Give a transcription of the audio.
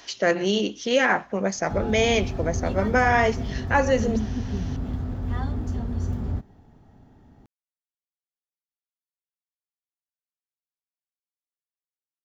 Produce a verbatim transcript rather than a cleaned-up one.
ali que ah, conversava menos, conversava mais, às vezes me